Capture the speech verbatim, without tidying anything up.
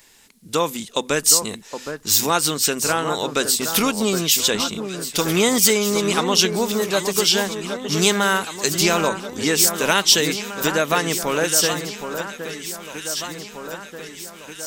Dowid obecnie, z władzą centralną obecnie, trudniej niż wcześniej. To między innymi, a może głównie dlatego, że nie ma dialogu. Jest raczej wydawanie poleceń.